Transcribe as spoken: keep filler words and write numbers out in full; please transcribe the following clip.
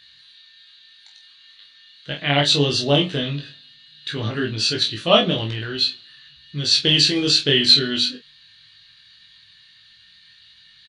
The axle is lengthened to one hundred sixty-five millimeters, and the spacing of the spacers